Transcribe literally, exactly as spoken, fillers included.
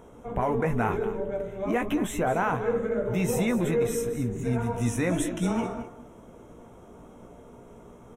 Paulo Bernardo. E aqui no Ceará, dizíamos e, diz, e, e dizemos que